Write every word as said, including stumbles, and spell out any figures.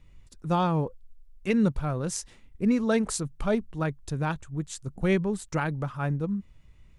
thou, in the palace, any lengths of pipe like to that which the Quabos drag behind them?